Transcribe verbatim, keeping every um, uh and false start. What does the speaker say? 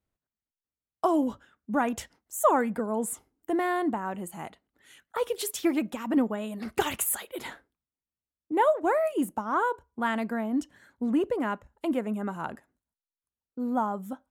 Oh, right. Sorry, girls. The man bowed his head. I could just hear you gabbing away and got excited. No worries, Bob, Lana grinned, leaping up and giving him a hug. Love